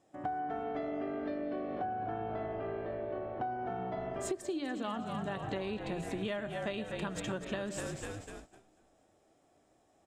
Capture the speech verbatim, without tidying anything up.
Sixty years on from that date, as the year of faith comes to a close,